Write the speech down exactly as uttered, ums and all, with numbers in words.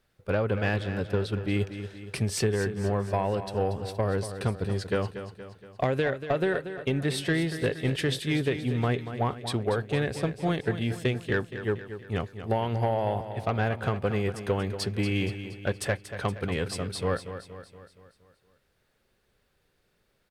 But I would imagine that those would be considered more volatile as far as companies go. Are there other industries that interest you that you might want to work in at some point, or do you think you're, you're, you know, long haul, if I'm at a company, it's going to be a tech company of some sort?